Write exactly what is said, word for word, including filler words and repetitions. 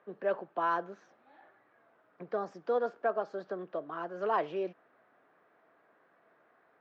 preocupados. Então, assim, todas as precauções estão tomadas. Lajeado